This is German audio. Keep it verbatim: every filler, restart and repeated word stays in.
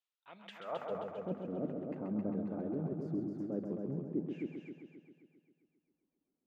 Kam deine Teile mit zu zwei Brücken Bitch.